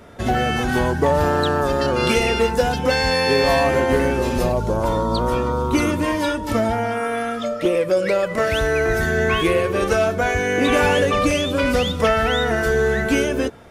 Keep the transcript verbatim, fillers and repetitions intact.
Give him the bird. Give it the bird. You gotta give him the bird. Give it the bird. Give him the bird. Give it the bird. You gotta give him the bird.